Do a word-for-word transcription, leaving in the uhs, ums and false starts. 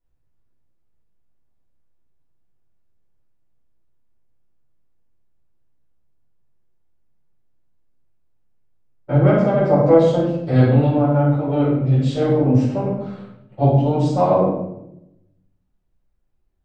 Evet, evet, hatta şey e, bununla alakalı bir şey okumuştum. Toplumsal